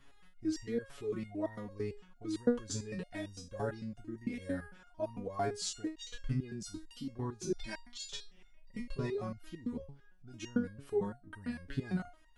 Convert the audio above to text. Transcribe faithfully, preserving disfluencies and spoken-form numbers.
His hair, floating wildly, was represented as darting through the air on wide-stretched pinions with keyboards attached, a play on fugal, the German for grand piano.